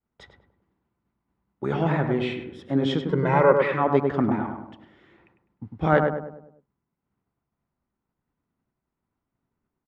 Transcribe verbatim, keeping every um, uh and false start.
We all have issues, and it's just a matter of how they come out. But